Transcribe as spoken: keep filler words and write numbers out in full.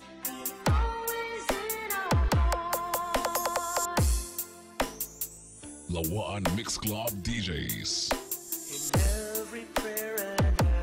Lawaan Mix Club D Js. In every prayer and